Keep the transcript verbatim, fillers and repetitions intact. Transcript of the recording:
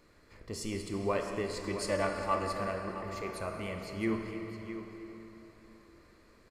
to see as to what this could set up, how this kind of shapes up the M C U.